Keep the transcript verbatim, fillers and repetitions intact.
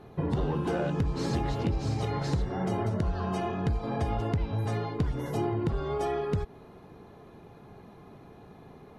Order sixty-six.